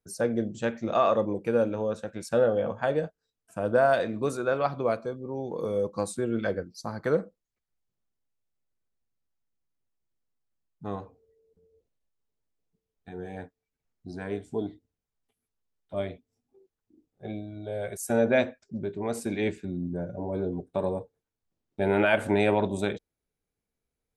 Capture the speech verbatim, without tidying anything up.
تسجل بشكل اقرب من كده اللي هو شكل ثانوي او حاجه. فده الجزء ده لوحده بعتبره آه، قصير الاجل، صح كده؟ اه، تمام، زي الفل. طيب، ال- السندات بتمثل ايه في الاموال المقترضه؟ لان انا عارف ان هي برضو زي